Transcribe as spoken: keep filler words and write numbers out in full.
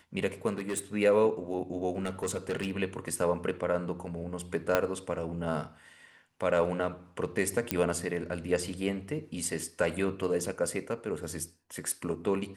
Mira que cuando yo estudiaba hubo, hubo una cosa terrible porque estaban preparando como unos petardos para una, para una protesta que iban a hacer el- al día siguiente y se estalló toda esa caseta, pero o sea, se, se explotó